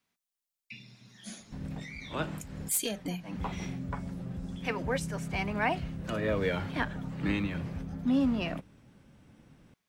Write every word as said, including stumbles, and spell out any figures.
What? Siete. Hey, but we're still standing, right? Oh, yeah, we are. Yeah. Me and you. Me and you.